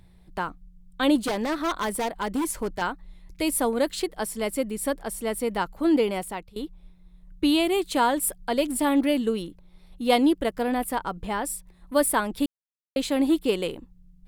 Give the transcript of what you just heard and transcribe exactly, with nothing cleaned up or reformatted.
आणि ज्यांना हा आजार आधीच होता ते संरक्षित असल्याचे दिसत असल्याचे दाखवून देण्यासाठी, पिएरे चार्ल्स अलेक्झांड्रे लुई यांनी प्रकरणाचा अभ्यास व सांख्यिकी विश्लेषणही केले.